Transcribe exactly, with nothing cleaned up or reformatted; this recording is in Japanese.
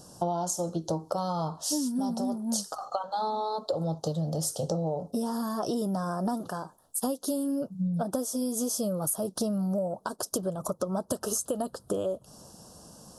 川遊びとか、うんうんうんうん、まあどっちかかなと思ってるんですけど。いやーいいな。なんか最近、うん、私自身は最近もうアクティブなこと全くしてなくて、